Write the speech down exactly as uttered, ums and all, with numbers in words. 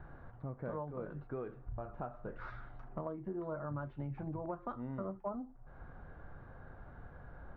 Okay, They're all good, good, good. Fantastic. I like to let our imagination go with it, mm. for this one.